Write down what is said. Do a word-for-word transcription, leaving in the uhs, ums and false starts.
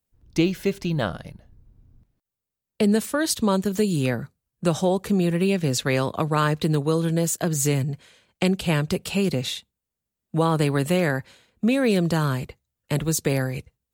Day fifty-nine. In the first month of the year, the whole community of Israel arrived in the wilderness of Zin and camped at Kadesh. While they were there, Miriam died and was buried.